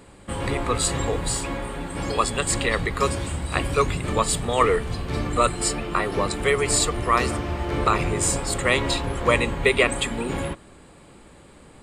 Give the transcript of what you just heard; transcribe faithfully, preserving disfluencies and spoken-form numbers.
people's hopes. I was not scared because I thought it was smaller, but I was very surprised by his strength when it began to move.